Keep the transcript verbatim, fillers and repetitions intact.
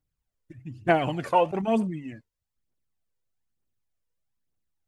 Yani onu kaldırmaz mı?